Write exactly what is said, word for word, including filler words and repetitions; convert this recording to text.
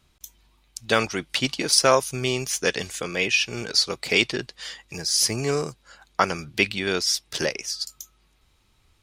"Don't repeat yourself" means that information is located in a single, unambiguous place.